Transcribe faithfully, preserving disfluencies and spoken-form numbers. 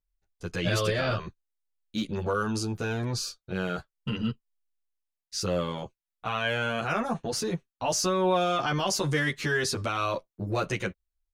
that they Hell used to yeah. um, eating worms and things. Yeah. Mm-hmm. So I uh, I don't know. We'll see. Also, uh, I'm also very curious about what they could